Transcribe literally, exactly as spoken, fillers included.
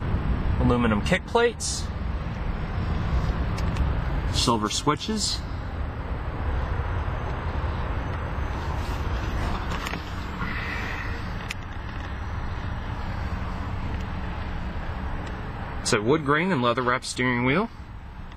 Aluminum kick plates, silver switches, it's a wood grain and leather wrapped steering wheel.